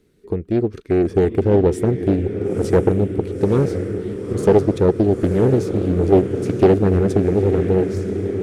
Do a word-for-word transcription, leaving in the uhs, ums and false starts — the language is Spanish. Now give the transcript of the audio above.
contigo porque se ve que sabes bastante y así aprendo un poquito más. Me gustaría escuchar tus opiniones y no sé, si quieres mañana seguimos hablando de esto.